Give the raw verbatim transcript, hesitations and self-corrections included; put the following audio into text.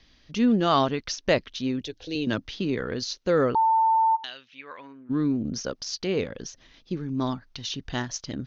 Do not expect you to clean up here as thoroughly as you have your own rooms upstairs," he remarked as she passed him.